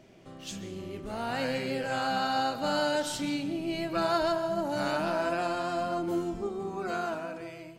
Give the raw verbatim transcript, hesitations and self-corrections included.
Shri Bhairava Shiva